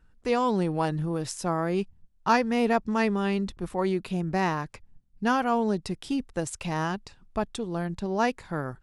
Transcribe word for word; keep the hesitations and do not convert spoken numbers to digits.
the only one who is sorry. I made up my mind before you came back, not only to keep this cat, but to learn to like her.